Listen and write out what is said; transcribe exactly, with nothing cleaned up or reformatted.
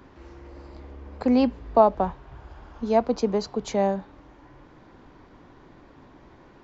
клип папа я по тебе скучаю